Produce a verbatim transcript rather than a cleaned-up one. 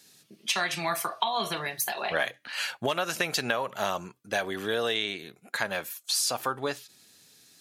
charge more for all of the rooms that way. Right. One other thing to note um, that we really kind of suffered with